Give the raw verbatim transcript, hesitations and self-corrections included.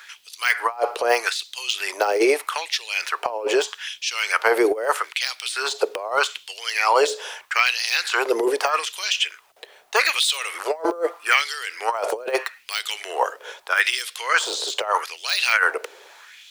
with Mike Rodd playing a supposedly naive cultural anthropologist, showing up everywhere from campuses to bars to bowling alleys, trying to answer the movie title's question. Think of a sort of warmer, younger, and more athletic Michael Moore. The idea, of course, is to start with a lighthearted